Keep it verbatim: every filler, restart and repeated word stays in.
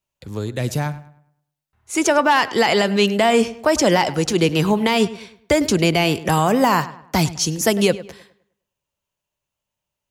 với Đài Trang. Xin chào các bạn, lại là mình đây, quay trở lại với chủ đề ngày hôm nay. Tên chủ đề này đó là tài chính doanh nghiệp.